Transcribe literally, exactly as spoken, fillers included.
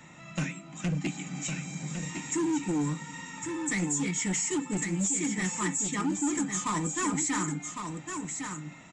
逮攀的眼睛。中国在建设社会主义现代化强国的跑道上，跑道上。